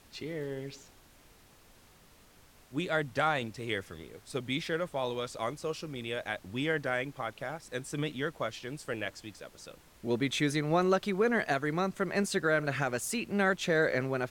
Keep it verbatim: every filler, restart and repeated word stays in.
Cheers. We are dying to hear from you, so be sure to follow us on social media at We Are Dying Podcast and submit your questions for next week's episode. We'll be choosing one lucky winner every month from Instagram to have a seat in our chair and win a